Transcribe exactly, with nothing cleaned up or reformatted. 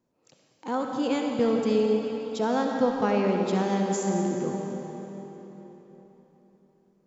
L K N Building, Jalan Toa Payoh and Jalan Sendudo.